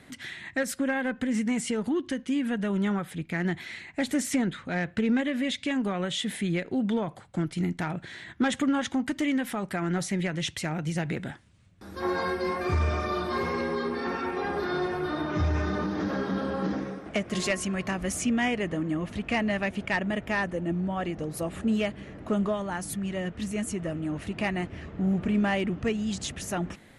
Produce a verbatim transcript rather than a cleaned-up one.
assegurar a presidência rotativa da União Africana, esta sendo a primeira vez que Angola chefia o bloco continental. Mais por nós com Catarina Falcão, a nossa enviada especial a Addis Abeba. A trigésima oitava Cimeira da União Africana vai ficar marcada na memória da lusofonia, com Angola a assumir a presidência da União Africana, o primeiro país de expressão